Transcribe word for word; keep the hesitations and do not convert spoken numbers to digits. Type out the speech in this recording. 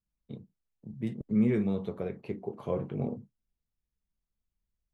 び見るものとかで結構変わると思う。